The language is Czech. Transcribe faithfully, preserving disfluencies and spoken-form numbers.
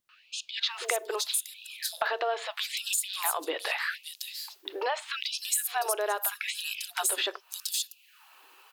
Ženské pnutí. Pachatelé se přijíždí na obětech. Dnes jsem řídí své moderátorky, a to však